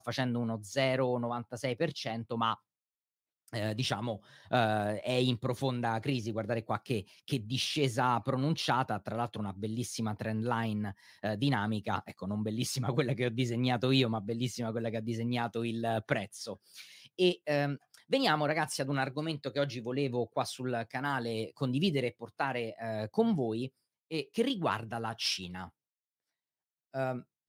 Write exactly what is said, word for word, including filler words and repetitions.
facendo uno zero virgola novantasei per cento, ma Eh, diciamo eh, è in profonda crisi. Guardate qua che, che discesa pronunciata, tra l'altro una bellissima trend line eh, dinamica, ecco, non bellissima quella che ho disegnato io, ma bellissima quella che ha disegnato il prezzo. E ehm, veniamo ragazzi ad un argomento che oggi volevo qua sul canale condividere e portare eh, con voi, e che riguarda la Cina. Uh,